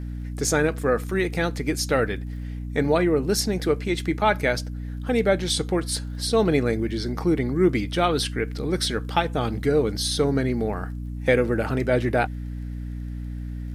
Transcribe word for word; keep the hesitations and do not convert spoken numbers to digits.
to sign up for a free account to get started. And while you are listening to a P H P podcast, Honeybadger supports so many languages, including Ruby, JavaScript, Elixir, Python, Go, and so many more. Head over to honeybadger dot com.